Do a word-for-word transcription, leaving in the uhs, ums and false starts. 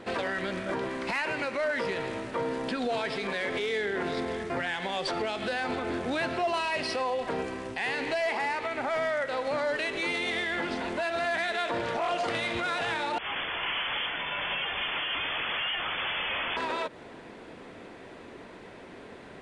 Thurman had an aversion to washing their ears. Grandma scrubbed them with the Lysol, and they haven't heard a word in years. Then they had a posting right out.